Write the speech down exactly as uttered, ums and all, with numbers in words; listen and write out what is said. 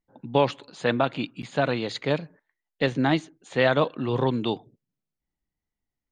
Bost zenbaki izarrei esker, ez naiz zeharo lurrundu.